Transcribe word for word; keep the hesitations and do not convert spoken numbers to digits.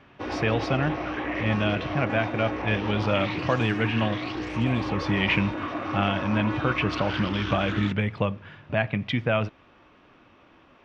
sales center. And uh, to kind of back it up, it was uh, part of the original community association uh, and then purchased ultimately by Bonita Bay Club back in two thousand.